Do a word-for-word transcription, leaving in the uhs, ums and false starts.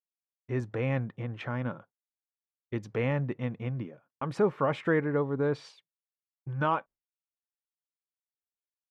is banned in China. It's banned in India. I'm so frustrated over this. Not